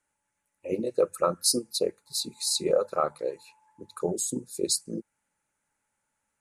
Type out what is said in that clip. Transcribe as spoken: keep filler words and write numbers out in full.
Eine der Pflanzen zeigte sich sehr ertragreich, mit großen, festen